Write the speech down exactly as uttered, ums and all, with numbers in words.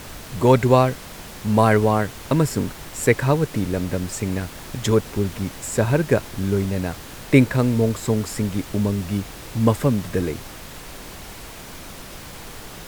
ꯒꯣꯗꯋꯥꯔ, ꯃꯥꯔꯋꯥꯔ ꯑꯃꯁꯨꯡ ꯁꯦꯈꯥꯋꯇꯤ ꯂꯝꯗꯝꯁꯤꯡꯅ ꯖꯣꯙꯄꯨꯔꯒꯤ ꯁꯍꯔꯒ ꯂꯣꯏꯅꯅ ꯇꯤꯡꯈꯪ ꯃꯣꯡꯁꯣꯡꯁꯤꯡꯒꯤ ꯎꯃꯪꯒꯤ ꯃꯐꯝꯗꯨꯗ ꯂꯩ꯫